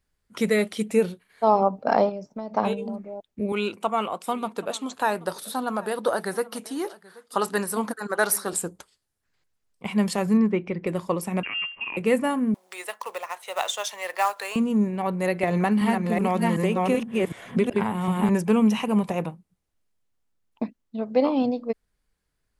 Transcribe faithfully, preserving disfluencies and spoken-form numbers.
كده كتير. صعب، ايوه سمعت عن ايوه. الموضوع. وطبعا الاطفال ما بتبقاش مستعده، خصوصا لما بياخدوا اجازات كتير. خلاص بالنسبه لهم كده المدارس خلصت. احنا مش عايزين نذاكر كده خلاص، احنا اجازه بيذاكروا بالعافيه بقى شويه عشان يرجعوا تاني نقعد نراجع المنهج ونقعد نذاكر. بيبقى بالنسبه لهم دي حاجه متعبه. ربنا يعينك.